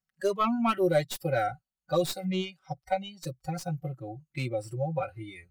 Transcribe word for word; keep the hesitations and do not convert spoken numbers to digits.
गोबां मादुराइट्सफोरा गावसोरनि हाब्थानि जोबथा सानफोरखौ दैबाज्रुमाव बारहोयो।